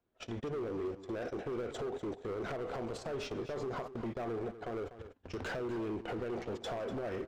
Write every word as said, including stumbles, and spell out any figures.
actually doing on the internet and who they're talking to and have a conversation. It doesn't have to be done in a kind of draconian parental type way.